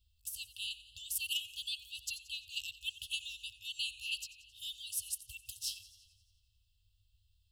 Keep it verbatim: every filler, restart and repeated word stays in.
सबके दोसर तनिक वचन दऽ कऽ अपन खेमा में बनैत अछि, हम ओहिसँ स्तब्ध छी।